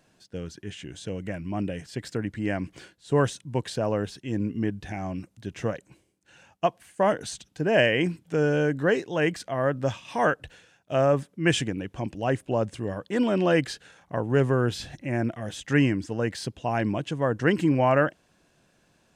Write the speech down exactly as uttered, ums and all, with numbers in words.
those issues. So again, Monday, six thirty p.m., Source Booksellers in Midtown Detroit. Up first today, the Great Lakes are the heart of Michigan. They pump lifeblood through our inland lakes, our rivers, and our streams. The lakes supply much of our drinking water